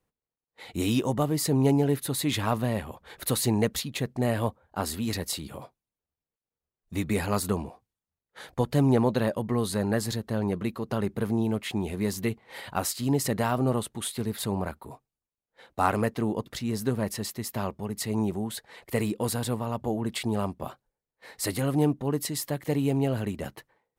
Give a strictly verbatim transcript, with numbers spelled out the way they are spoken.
Její obavy se měnily v cosi žhavého, v cosi nepříčetného a zvířecího. Vyběhla z domu. Po temně modré obloze nezřetelně blikotaly první noční hvězdy a stíny se dávno rozpustily v soumraku. Pár metrů od příjezdové cesty stál policejní vůz, který ozařovala pouliční lampa. Seděl v něm policista, který je měl hlídat.